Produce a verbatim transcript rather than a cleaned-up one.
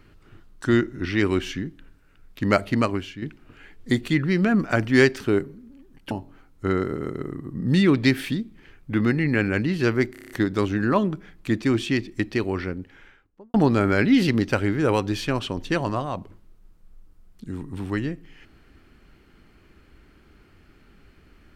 que j'ai reçu, qui m'a, qui m'a reçu, et qui lui-même a dû être euh, mis au défi de mener une analyse avec, dans une langue qui était aussi hétérogène. Pendant mon analyse, il m'est arrivé d'avoir des séances entières en arabe. Vous, vous voyez ?